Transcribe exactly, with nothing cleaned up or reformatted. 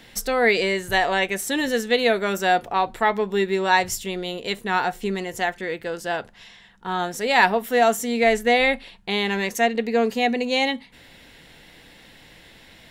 The story is that, like, as soon as this video goes up, I'll probably be live streaming, if not a few minutes after it goes up. Um, so yeah, hopefully I'll see you guys there, and I'm excited to be going camping again.